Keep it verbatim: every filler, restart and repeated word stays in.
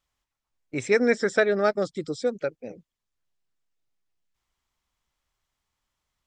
Y si es necesario, nueva constitución también.